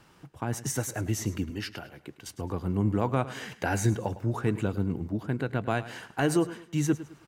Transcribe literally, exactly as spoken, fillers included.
Preis ist das ein bisschen gemischter. Da gibt es Bloggerinnen und Blogger, da sind auch Buchhändlerinnen und Buchhändler dabei. Also diese